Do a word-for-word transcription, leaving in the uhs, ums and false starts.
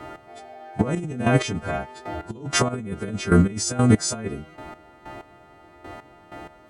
Writing an action-packed, globe-trotting adventure may sound exciting.